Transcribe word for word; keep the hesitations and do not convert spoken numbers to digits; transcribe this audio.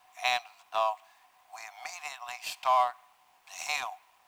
hand of the dog, we immediately start to heal.